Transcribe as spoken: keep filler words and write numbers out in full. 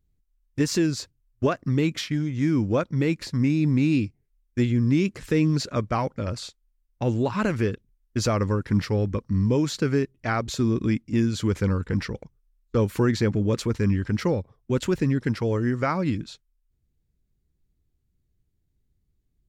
This is what makes you you, what makes me me, the unique things about us. A lot of it is out of our control, but most of it absolutely is within our control. So, for example, what's within your control? What's within your control are your values.